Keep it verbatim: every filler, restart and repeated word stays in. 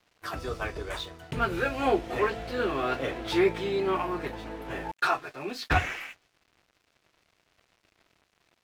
活用されてるらしい。まあでもこれっていうのは樹液なわけでしょ。カブトムシか。